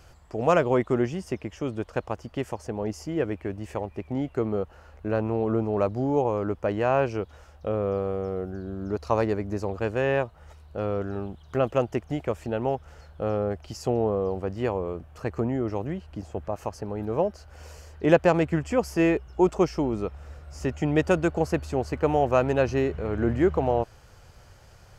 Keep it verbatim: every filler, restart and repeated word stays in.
Pour moi, l'agroécologie, c'est quelque chose de très pratiqué forcément ici, avec différentes techniques comme la non, le non-labour, le paillage, euh, le travail avec des engrais verts, euh, le, plein plein de techniques hein, finalement euh, qui sont, euh, on va dire, euh, très connues aujourd'hui, qui ne sont pas forcément innovantes. Et la permaculture, c'est autre chose. C'est une méthode de conception, c'est comment on va aménager euh, le lieu, comment